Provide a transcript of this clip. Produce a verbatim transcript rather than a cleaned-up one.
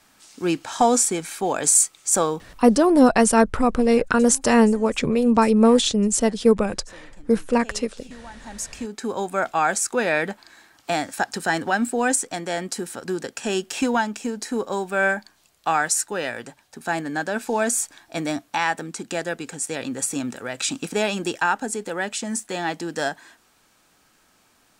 repulsive force. So I don't know as I properly understand what you mean by emotion, said Hubert reflectively. Q one times Q two over R squared, and to find one force, and then to do the K Q one Q two over R squared to find another force, and then add them together because they're in the same direction. If they're in the opposite directions, then I do the